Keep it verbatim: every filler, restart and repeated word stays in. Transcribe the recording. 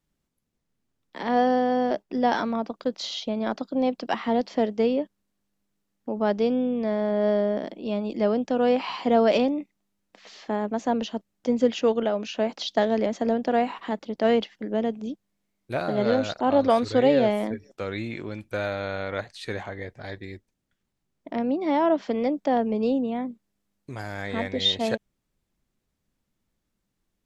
أه لا، ما اعتقدش، يعني اعتقد ان هي بتبقى حالات فردية. وبعدين أه يعني لو انت رايح روقان، فمثلا مش هتنزل شغل او مش رايح تشتغل، يعني مثلا لو انت رايح هتريتاير في البلد دي، فغالبا مش لا، هتتعرض لعنصرية عنصرية في يعني. الطريق وانت رايح تشتري حاجات عادي جدا. أه مين هيعرف ان انت منين يعني؟ ما يعني محدش هي